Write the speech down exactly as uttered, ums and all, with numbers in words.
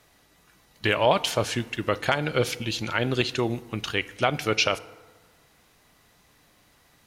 Der Ort verfügt über keine öffentlichen Einrichtungen und trägt landwirtschaftliche